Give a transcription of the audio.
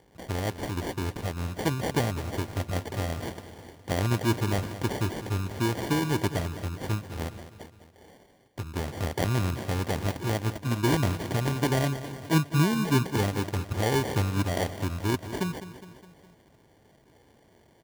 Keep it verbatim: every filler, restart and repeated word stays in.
Dort illustriert Hammond vom Sternenhimmel. Eine gute Nachtgeschichten für schöne Gedanken zum Ohr. In der vergangenen Folge hat Erik die Lehmann kennengelernt und nun sind Erik und Paul schon wieder auf dem Weg zum